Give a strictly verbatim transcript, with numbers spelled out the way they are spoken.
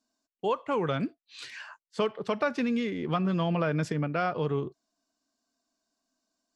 போட்டவுடன் சொட்டாச்சினிங்கி வந்து நார்மலா என்ன செய்யும்டா ஒரு